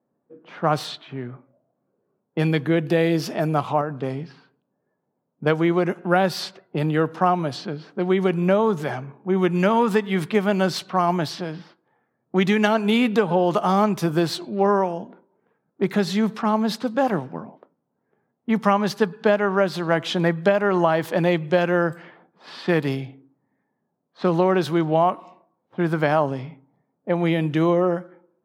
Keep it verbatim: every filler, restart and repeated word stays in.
that trust you in the good days and the hard days, that we would rest in your promises, that we would know them. We would know that you've given us promises. We do not need to hold on to this world because you've promised a better world. You promised a better resurrection, a better life, and a better city. So, Lord, as we walk through the valley and we endure